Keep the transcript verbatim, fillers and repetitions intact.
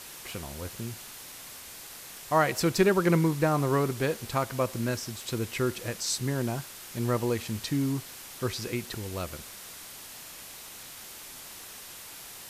optional with me. All right, so today we're going to move down the road a bit and talk about the message to the church at Smyrna in Revelation two, verses eight to eleven.